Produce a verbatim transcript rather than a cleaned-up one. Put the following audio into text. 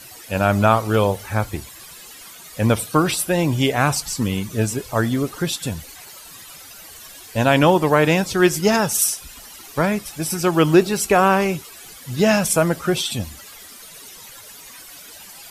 and I'm not real happy. And the first thing he asks me is, are you a Christian? And I know the right answer is yes, right? This is a religious guy. Yes, I'm a Christian.